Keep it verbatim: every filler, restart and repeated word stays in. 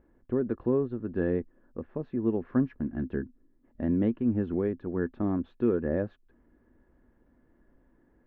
Toward the close of the day, a fussy little Frenchman entered, and making his way to where Tom stood, asked,